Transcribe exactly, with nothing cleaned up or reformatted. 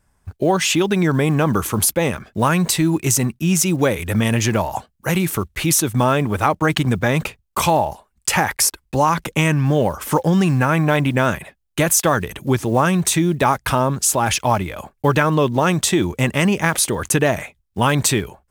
or shielding your main number from spam. Line two is an easy way to manage it all. Ready for peace of mind without breaking the bank? Call, text, block, and more for only nine ninety-nine. Get started with line two dot com slash audio or download Line two in any app store today. Line two.